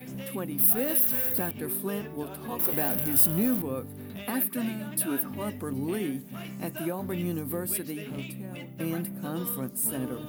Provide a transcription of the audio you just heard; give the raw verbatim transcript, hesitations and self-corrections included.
twenty-fifth, Doctor Flint will talk about his new book, Afternoons with Harper Lee, at the Auburn University Hotel and Conference Center.